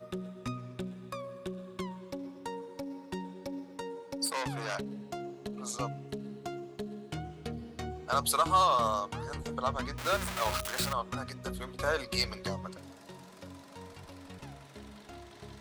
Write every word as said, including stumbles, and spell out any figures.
صافي يعني، بالضبط. أنا بصراحة من الحاجات اللي باحب ألعبها جدًا أو حاجات أنا باعملها جدًا في اليوم بتاعي الgaming عامةً.